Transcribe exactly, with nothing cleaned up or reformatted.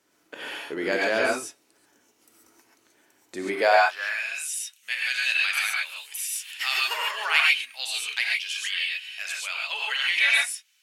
Do we got jazz? Do we got jazz? Um, or I can also, I can just read it as well. Oh, are you jazz?